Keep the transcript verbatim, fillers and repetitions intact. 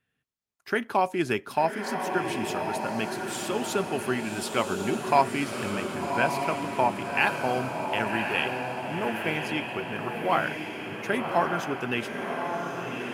Trade Coffee is a coffee subscription service that makes it so simple for you to discover new coffees and make your best cup of coffee at home every day. No fancy equipment required. Trade partners with the nation.